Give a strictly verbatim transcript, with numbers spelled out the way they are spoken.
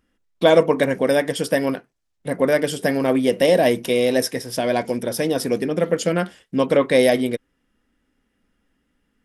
Claro, porque recuerda que eso está en una, recuerda que eso está en una billetera y que él es que se sabe la contraseña. Si lo tiene otra persona, no creo que haya